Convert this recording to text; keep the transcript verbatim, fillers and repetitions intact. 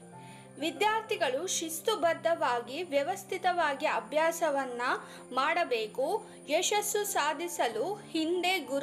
ವಿದ್ಯಾರ್ಥಿಗಳು ಶಿಸ್ತುಬದ್ಧವಾಗಿ ವ್ಯವಸ್ಥಿತವಾಗಿ ಅಭ್ಯಾಸವನ್ನ ಮಾಡಬೇಕು. ಯಶಸ್ಸು ಸಾಧಿಸಲು ಹಿಂದೆ ಗುರು